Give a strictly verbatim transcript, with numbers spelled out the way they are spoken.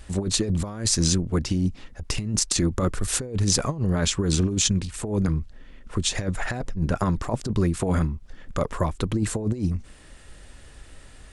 which advises what he attends to, but preferred his own rash resolution before them, which have happened unprofitably for him, but profitably for thee.